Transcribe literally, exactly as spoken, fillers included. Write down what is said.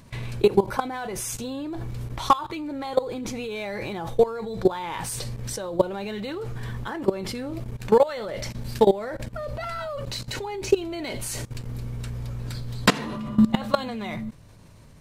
It will come out as steam, popping the metal into the air in a horrible blast. So what am I going to do? I'm going to broil it for about twenty minutes. Have fun in there.